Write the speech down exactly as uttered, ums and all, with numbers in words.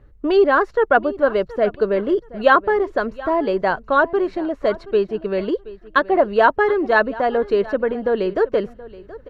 మీ రాష్ట్ర ప్రభుత్వ వెబ్సైట్కు వెళ్లి వ్యాపార సంస్థ లేదా కార్పొరేషన్ల సెర్చ్ పేజీకి వెళ్లి అక్కడ వ్యాపారం జాబితాలో చేర్చబడిందో లేదో తెలుసు.